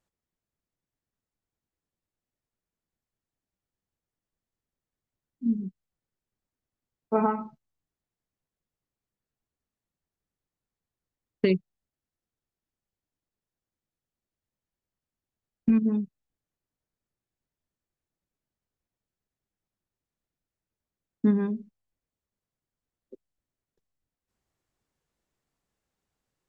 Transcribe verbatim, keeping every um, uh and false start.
Ujú. Ajá, sí. Ujú. Ujú.